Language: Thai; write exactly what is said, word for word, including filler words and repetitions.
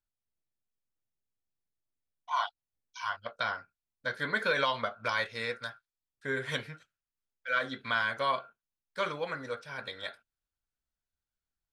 ต่างต่างครับต่างแต่คือไม่เคยลองแบบ blind taste นะคือเห็นเวลาหยิบมาก็ก็รู้ว่ามันมีรสชาติอย่างเงี้ย